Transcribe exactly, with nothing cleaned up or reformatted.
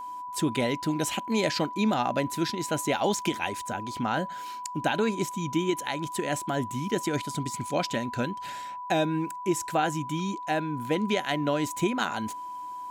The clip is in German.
zur Geltung. Das hatten wir ja schon immer, aber inzwischen ist das sehr ausgereift, sage ich mal. Und dadurch ist die Idee jetzt eigentlich zuerst mal die, dass ihr euch das so ein bisschen vorstellen könnt, ähm, ist quasi die, ähm, wenn wir ein neues Thema anfangen,